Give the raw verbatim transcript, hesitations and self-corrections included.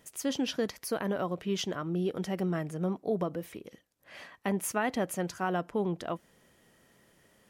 Zwischenschritt zu einer europäischen Armee unter gemeinsamem Oberbefehl. Ein zweiter zentraler Punkt, auf